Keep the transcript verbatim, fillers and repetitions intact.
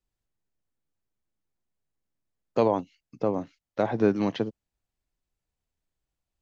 طبعا طبعا، ده أحد الماتشات.